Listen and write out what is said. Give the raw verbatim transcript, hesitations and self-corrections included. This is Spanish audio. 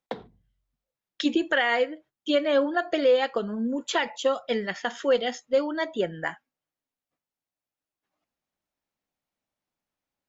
Kitty Pryde tiene una pelea con un muchacho en las afueras de una tienda.